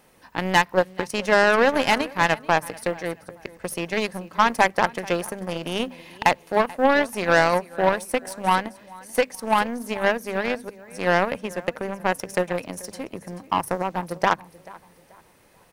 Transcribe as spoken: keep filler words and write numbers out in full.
a neck lift procedure, or really any kind of plastic surgery pr- procedure, you can contact Doctor Jason Lady at four four zero, four six one, six one zero zero. He's with the Cleveland Plastic Surgery Institute. You can also log on to doc